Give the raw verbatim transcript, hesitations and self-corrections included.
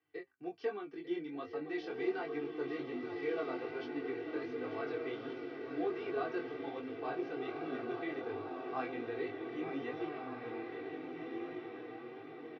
ಮುಖ್ಯಮಂತ್ರಿಗೆ ನಿಮ್ಮ ಸಂದೇಶವೇನಾಗಿರುತ್ತದೆ ಎಂದು ಕೇಳಲಾದ ಪ್ರಶ್ನೆಗೆ ಉತ್ತರಿಸಿದ ವಾಜಪೇಯಿ, ಮೋದಿ ರಾಜಧರ್ಮವನ್ನು ಪಾಲಿಸಬೇಕು ಎಂದು ಹೇಳಿದರು, ಹಾಗೆಂದರೆ ಹಿಂದಿಯಲ್ಲಿ